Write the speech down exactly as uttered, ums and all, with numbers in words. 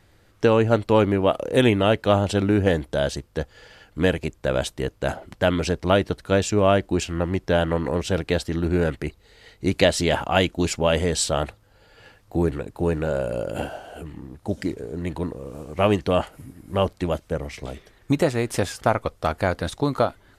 On ihan toimiva. Elinaikaahan se lyhentää sitten merkittävästi, että tämmöiset lajit, jotka ei syö aikuisena mitään, on, on selkeästi lyhyempi ikäisiä aikuisvaiheessaan kuin, kuin, äh, kuki, niin kuin ravintoa nauttivat peruslajit. Mitä se itse asiassa tarkoittaa käytännössä? Kuinka,